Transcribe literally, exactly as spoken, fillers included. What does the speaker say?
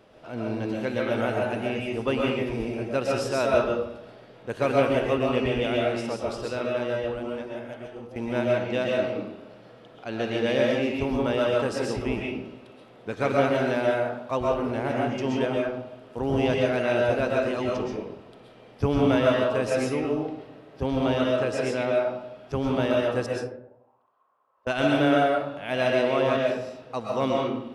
أن نتكلم عن هذا الحديث يبين في الدرس السابق ذكرنا في قول النبي عليه الصلاة والسلام: لا يبولن أحدكم في الماء الدائم الذي لا يجري ثم يغتسل فيه. ذكرنا أن قول أن هذه الجملة رويت على ثلاثة أوجه: ثم يغتسل ثم يغتسل ثم يغتسل. فأما على رواية الضم